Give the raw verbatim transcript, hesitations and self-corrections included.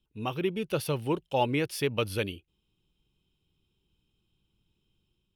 مغربی تصور قومیت سے بدظنی